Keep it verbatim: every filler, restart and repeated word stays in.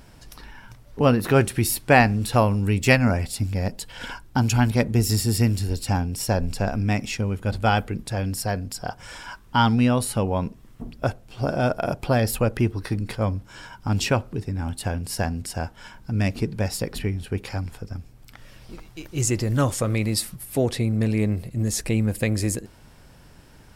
Well, it's going to be spent on regenerating it and trying to get businesses into the town centre and make sure we've got a vibrant town centre. And we also want a, pl- a place where people can come and shop within our town centre and make it the best experience we can for them. Is it enough? I mean, is fourteen million in the scheme of things, is it?